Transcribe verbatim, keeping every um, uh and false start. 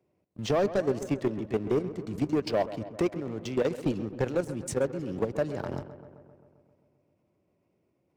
Joypad è il sito indipendente di videogiochi, tecnologia e film per la Svizzera di lingua italiana.